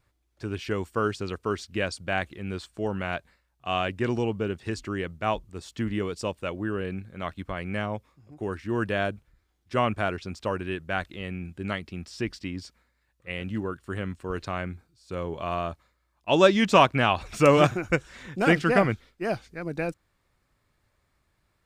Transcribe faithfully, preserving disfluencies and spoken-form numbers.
to the show first as our first guest back in this format. Uh, get a little bit of history about the studio itself that we're in and occupying now. Mm-hmm. Of course, your dad, John Patterson, started it back in the nineteen sixties, and you worked for him for a time. So uh, I'll let you talk now. So uh, no, thanks for yeah, coming. Yeah, yeah, my dad.